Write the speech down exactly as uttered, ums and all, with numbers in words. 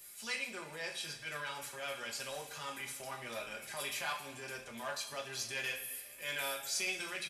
Flaying the rich has been around forever. It's an old comedy formula. The Charlie Chaplin did it, the Marx Brothers did it, and uh, seeing the rich